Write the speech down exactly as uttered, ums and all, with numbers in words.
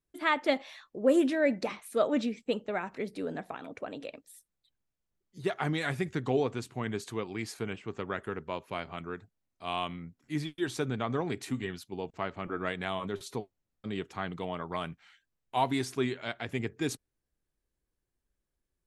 had to wager a guess, what would you think the Raptors do in their final twenty games? Yeah, I mean, I think the goal at this point is to at least finish with a record above five hundred. Um, easier said than done. They're only two games below five hundred right now, and there's still plenty of time to go on a run. Obviously, I think at this